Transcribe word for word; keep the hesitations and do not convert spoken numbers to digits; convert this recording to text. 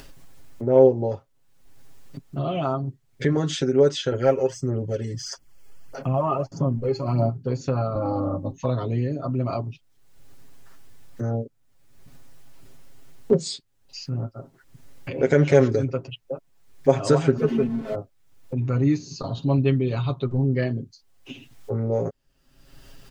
لا والله. اه يا عم. في ماتش دلوقتي شغال ارسنال وباريس. اه اصلا كويس، انا كنت لسه بتفرج عليه قبل ما اقابل. آه. بس بس ده كام كام شفت ده؟ انت التشكيلة؟ آه، واحد صفر. واحد صفر. الباريس عثمان ديمبلي حط جون جامد. والله.